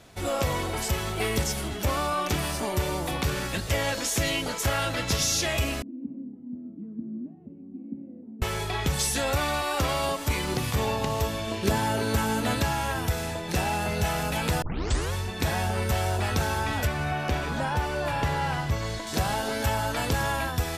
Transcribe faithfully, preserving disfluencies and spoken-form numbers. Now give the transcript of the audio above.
It's wonderful, and every single time that you shake, so beautiful. La la la la, la la la la, la la la la, la la la la la.